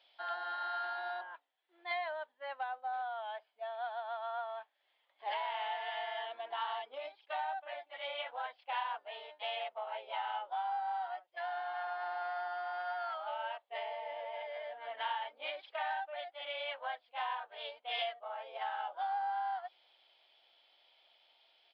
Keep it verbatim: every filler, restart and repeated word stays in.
не обзивалася. Темна нічка, Петрівочка, вийти боялася. Темна нічка, Петрівочка, вийти боялася.